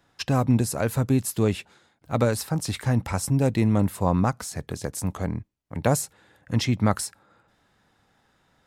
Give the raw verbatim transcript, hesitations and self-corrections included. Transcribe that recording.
Buchstaben des Alphabets durch, aber es fand sich kein passender, den man vor Max hätte setzen können. Und das entschied Max.